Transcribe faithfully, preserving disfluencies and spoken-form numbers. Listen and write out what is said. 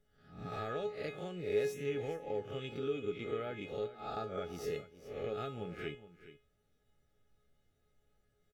ভাৰত এখন গেছ নিৰ্ভৰ অৰ্থনীতিলৈ গতি কৰাৰ দিশত আগবাঢ়িছে। প্ৰধানমন্ত্ৰী